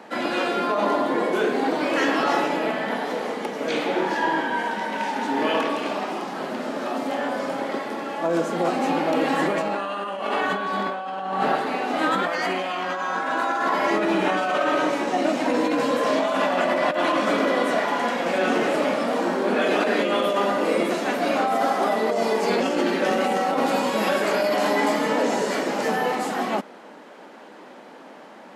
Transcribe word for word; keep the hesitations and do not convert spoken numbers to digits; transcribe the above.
아유, 수고, 수고하셨습니다. 수고하셨습니다.